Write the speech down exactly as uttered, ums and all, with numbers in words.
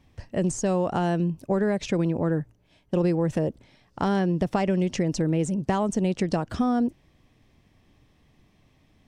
And so um, order extra when you order. It'll be worth it. Um, the phytonutrients are amazing. balance of nature dot com.